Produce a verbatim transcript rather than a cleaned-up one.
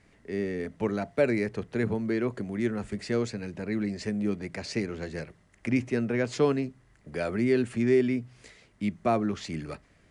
eh, por la pérdida de estos tres bomberos que murieron asfixiados en el terrible incendio de Caseros ayer. Cristian Regazzoni, Gabriel Fideli y Pablo Silva.